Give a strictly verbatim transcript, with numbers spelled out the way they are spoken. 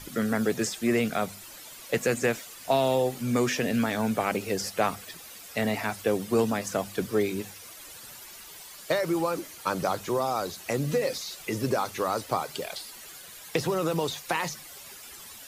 remember this feeling of, it's as if all motion in my own body has stopped, and I have to will myself to breathe. Hey everyone, I'm Doctor Oz, and this is the Doctor Oz Podcast. It's one of the most fast...